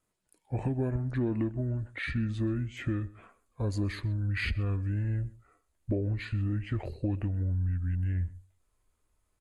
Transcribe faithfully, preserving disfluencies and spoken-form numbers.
آخه برام جالب اون چیزایی که ازشون میشنویم با اون چیزایی که خودمون میبینیم.